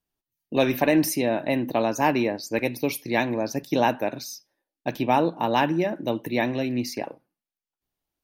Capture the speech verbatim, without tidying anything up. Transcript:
La diferència entre les àrees d'aquests dos triangles equilàters equival a l'àrea del triangle inicial.